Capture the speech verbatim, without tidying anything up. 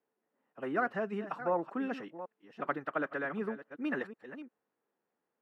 غيرت هذه الأخبار كل شيء. لقد انتقل التلاميذ من الاختيار